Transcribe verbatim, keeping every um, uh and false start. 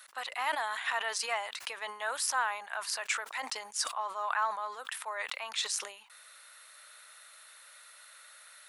But Anna had as yet given no sign of such repentance, although Alma looked for it anxiously.